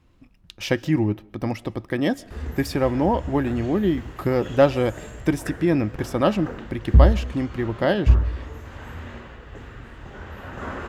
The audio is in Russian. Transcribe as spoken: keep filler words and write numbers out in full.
шокируют, потому что под конец ты все равно волей-неволей к даже второстепенным персонажам прикипаешь, к ним привыкаешь.